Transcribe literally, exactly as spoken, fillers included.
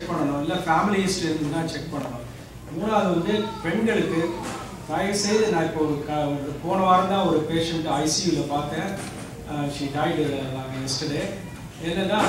பண்ணணும், இல்லை family history இருந்துன்னா செக் பண்ணணும். மூணாவது வந்து பெண்களுக்கு தயவுசெய்து, நான் இப்போ ஒரு க போன வாரம் தான் ஒரு பேஷண்ட் ஐசியூவில் பார்த்தேன், ஷி டைடு எஸ்டர்டே. என்னென்னா